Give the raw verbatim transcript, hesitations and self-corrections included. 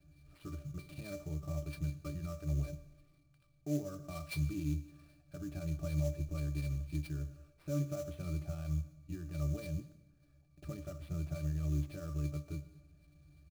sort of mechanical accomplishment, but you're not going to win. Or option B, every time you play a multiplayer game in the future, seventy-five percent of the time you're going to win, twenty-five percent of the time you're going to lose terribly, but the